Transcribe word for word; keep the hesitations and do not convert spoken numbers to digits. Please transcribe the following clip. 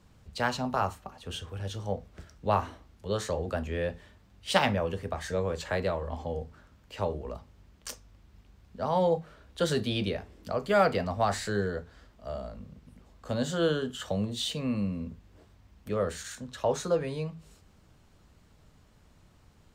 家乡 buff 吧，就是回来之后，哇，我的手我感觉下一秒我就可以把石膏给拆掉，然后跳舞了。然后这是第一点，然后第二点的话是，呃，可能是重庆有点潮湿的原因。